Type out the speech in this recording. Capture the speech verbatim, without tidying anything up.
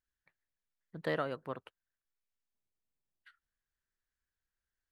انت ايه رأيك برضو؟